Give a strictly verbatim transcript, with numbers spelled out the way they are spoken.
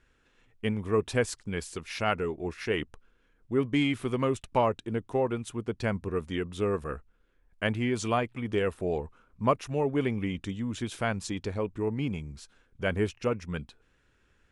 in grotesqueness of shadow or shape, will be for the most part in accordance with the temper of the observer, and he is likely, therefore, much more willingly to use his fancy to help your meanings than his judgment.